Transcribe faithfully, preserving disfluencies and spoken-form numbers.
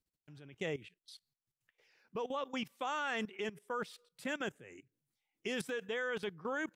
and occasions. But what we find in First Timothy is that there is a group